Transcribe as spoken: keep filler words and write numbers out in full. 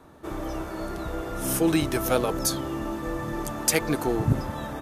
fully developed technical